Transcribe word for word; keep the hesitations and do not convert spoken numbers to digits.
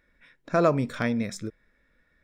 ถ้าเรามี kindness หรือ